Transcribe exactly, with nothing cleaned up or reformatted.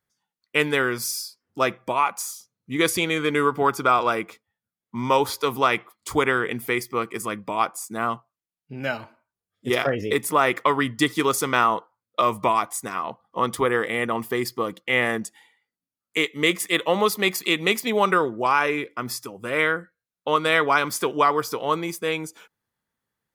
and there's like bots. You guys see any of the new reports about like most of like Twitter and Facebook is like bots now? No. It's yeah, crazy. It's like a ridiculous amount of bots now on Twitter and on Facebook. And it makes it almost makes it makes me wonder why I'm still there on there, why I'm still why we're still on these things.